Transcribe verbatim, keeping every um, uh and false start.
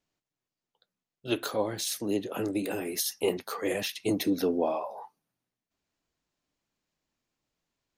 The car slid on the ice and crashed into the wall.